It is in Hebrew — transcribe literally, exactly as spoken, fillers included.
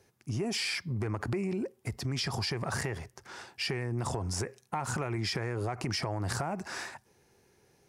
יש במקביל את מי שחושב אחרת, שנכון, זה אחלה להישאר רק עם שעון אחד,